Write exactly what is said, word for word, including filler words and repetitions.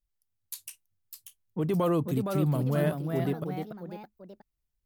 ụdị gbara okirikiri ma nwee ụdị